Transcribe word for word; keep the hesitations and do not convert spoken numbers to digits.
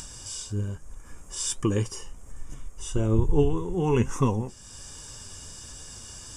is uh, split. So all, all in all,